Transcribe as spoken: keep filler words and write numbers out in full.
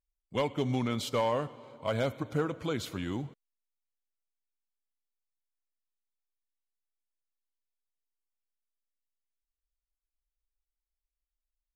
Welcome, Moon and Star. I have prepared a place for you.